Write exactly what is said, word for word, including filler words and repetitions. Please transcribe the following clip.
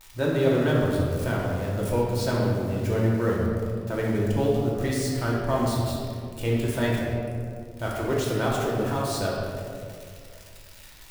Then the other members of the family and the folk assembled in the adjoining room, having been told of the priest's kind promises, came to thank him, after which the master of the house said,